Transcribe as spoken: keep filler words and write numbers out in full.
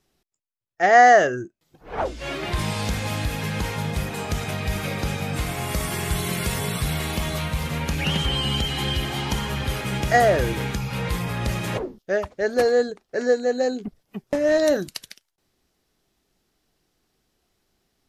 L. L. L L L L L L.